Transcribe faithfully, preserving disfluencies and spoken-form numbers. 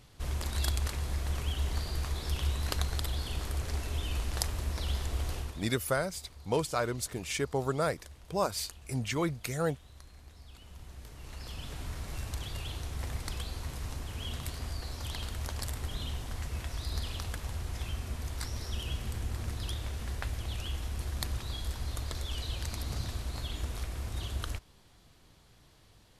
Need it fast? Most items can ship overnight. Plus, enjoy guaranteed...